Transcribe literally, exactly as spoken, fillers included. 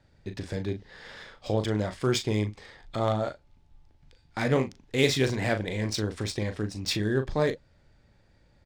it defended Holder in that first game. Uh, I don't. A S U doesn't have an answer for Stanford's interior play.